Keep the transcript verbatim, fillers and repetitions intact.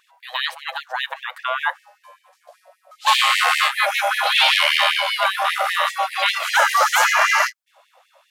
You guys need to go drive in my car?